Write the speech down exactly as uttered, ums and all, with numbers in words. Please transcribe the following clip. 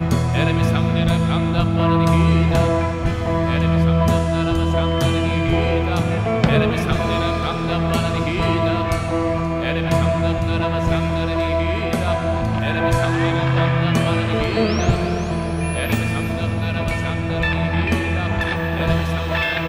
Elimi samdera kanda marani hida. Elimi samdera masandani hida. Elimi samdera kanda marani hida. Elimi samdera masandani hida. Elimi samdera kanda marani hida. Elimi samdera masandani hida. Elimi samdera